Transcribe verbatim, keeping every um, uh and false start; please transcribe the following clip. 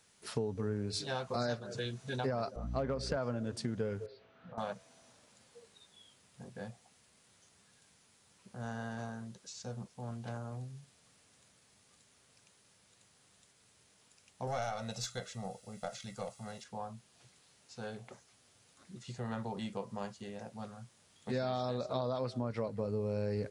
full brews. Yeah, I got I, seven too. Didn't yeah, have I got seven and a two dose. Right. Okay. And seventh one down. I'll write out in the description what we've actually got from each one. So, if you can remember what you got, Mikey, yeah, when I... Yeah, oh, that was my drop, by the way.